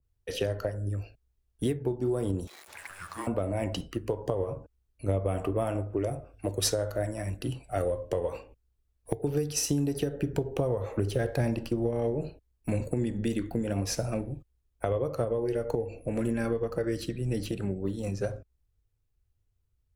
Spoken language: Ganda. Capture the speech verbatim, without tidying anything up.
yakyaka nnyo. Ye Bobi Wine agamba nti people power ng'abantu baanukula mu kusaakaanya nti our power. Okuva ekisinde kya people power lwe kyatandikibwawo mu nkumi bbiri kumi na musanvu, ababaka abawerako omuli n'ababaka b'ekibiina ekiri mu buyinza